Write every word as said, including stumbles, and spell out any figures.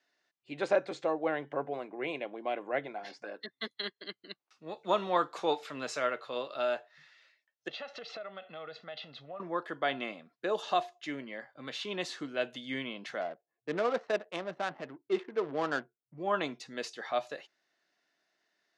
He just had to start wearing purple and green, and we might have recognized it. One more quote from this article. Uh, the Chester settlement notice mentions one worker by name, Bill Huff Junior, a machinist who led the Union Tribe. The notice said Amazon had issued a warner, warning to Mister Huff that